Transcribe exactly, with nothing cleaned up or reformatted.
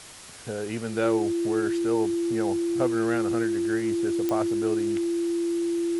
uh, even though we're still, you know, hovering around one hundred degrees, there's a possibility